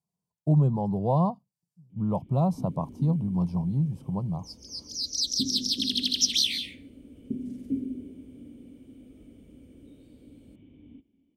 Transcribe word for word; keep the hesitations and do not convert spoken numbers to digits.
au même endroit leur place à partir du mois de janvier jusqu'au mois de mars.